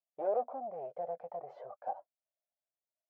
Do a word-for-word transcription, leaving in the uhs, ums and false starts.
喜んでいただけたでしょうか。